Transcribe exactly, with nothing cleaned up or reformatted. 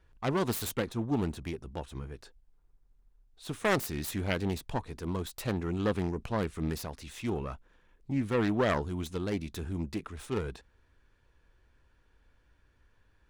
I rather suspect a woman to be at the bottom of it." Sir Francis, who had in his pocket a most tender and loving reply from Miss Altifiorla, knew very well who was the lady to whom Dick referred.